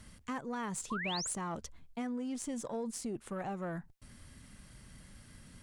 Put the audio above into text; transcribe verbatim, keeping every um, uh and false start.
At last he backs out and leaves his old suit forever.